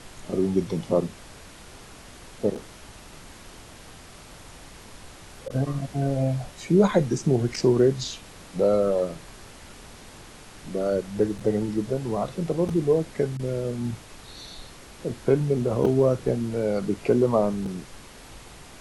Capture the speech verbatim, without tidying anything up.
حلوين جدا فعلا. آه، في واحد اسمه هيكسو ريدج. ده ده ده, ده جميل جدا. وعارف انت برضو اللي هو كان آم، الفيلم اللي هو كان آه، بيتكلم عن